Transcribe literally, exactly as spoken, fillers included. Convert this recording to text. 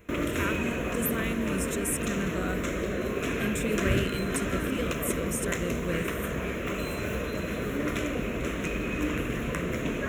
Cabinet design was just kind of a entryway into the field. So we started with